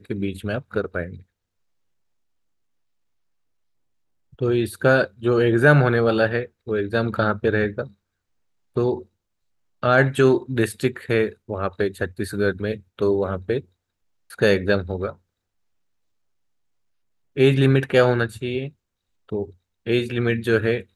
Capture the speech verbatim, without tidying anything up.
के बीच में आप कर पाएंगे। तो इसका जो एग्ज़ाम होने वाला है वो एग्ज़ाम कहाँ पे रहेगा, तो आठ जो डिस्ट्रिक्ट है वहाँ पे छत्तीसगढ़ में, तो वहाँ पे इसका एग्ज़ाम होगा। एज लिमिट क्या होना चाहिए, तो एज लिमिट जो है